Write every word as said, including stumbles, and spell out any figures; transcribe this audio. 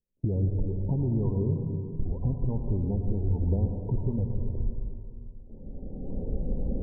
qui a été améliorée pour implanter l'interurbain automatique.